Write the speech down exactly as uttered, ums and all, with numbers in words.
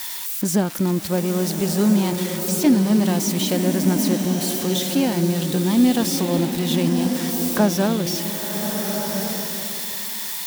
За окном творилось безумие, стены номера освещали разноцветные вспышки, а между нами росло напряжение. Казалось,